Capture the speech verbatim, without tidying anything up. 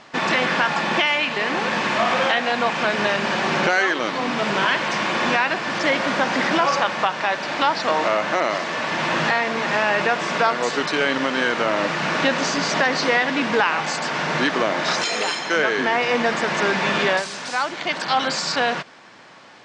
Meteen gaat keilen en er nog een, een, een keilen onder maakt. Ja, dat betekent dat hij glas gaat pakken uit de glasoven. Aha. En, uh, dat, dat... en wat doet die ene meneer daar? Dat is de stagiaire die blaast. Die blaast? Ja. Oké. Okay. En dat, dat, die uh, mevrouw die geeft alles... Uh,